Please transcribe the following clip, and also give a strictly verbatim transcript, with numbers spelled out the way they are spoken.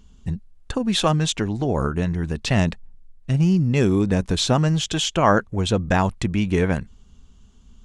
and Toby saw Mister Lord enter the tent, and he knew that the summons to start was about to be given.